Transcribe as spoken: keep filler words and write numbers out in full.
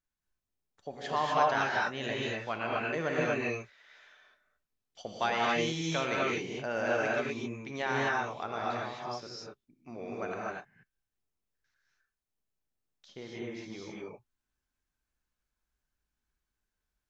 ผมชอบมาจากอันนี้เลยวันนั้นวันนั้นไม่วันนึงวันนึงผมไปเกาหลีเออแล้วไปกินปิ้งย่างอร่อยชอบสุดๆหมูวันนั้นอะ เค บี บี คิว